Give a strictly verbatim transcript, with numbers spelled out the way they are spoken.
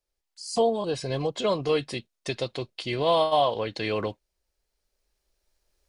そうですね。もちろんドイツ行ってた時は、割とヨーロッ